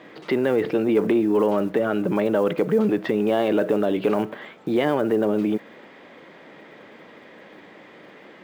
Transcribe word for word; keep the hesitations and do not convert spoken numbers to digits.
சின்ன வயசுலேருந்து எப்படி இவ்வளோ வந்து அந்த மைண்ட் அவருக்கு எப்படி வந்துச்சு, ஏன் எல்லாத்தையும் வந்து அழிக்கணும், ஏன் வந்து இந்த வந்து